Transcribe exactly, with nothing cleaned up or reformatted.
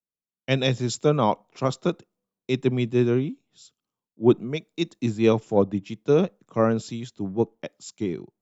And as it turned out, trusted intermediaries would make it easier for digital currencies to work at scale.